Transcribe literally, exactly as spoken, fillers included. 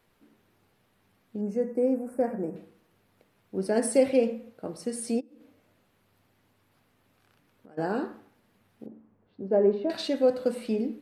Une jetée et vous fermez. Vous insérez comme ceci. Voilà. Vous allez chercher votre fil.